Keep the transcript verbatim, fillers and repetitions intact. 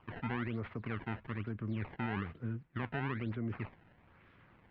bo ile na sto procent sporo tej pewności nie ma. Na pewno będziemy się